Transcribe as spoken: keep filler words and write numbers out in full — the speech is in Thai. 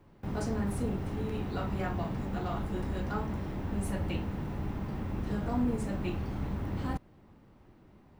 เพราะฉะนั้นสิ่งที่เราพยายามบอกเธอตลอดคือเธอต้องมีสติเธอต้องมีสติ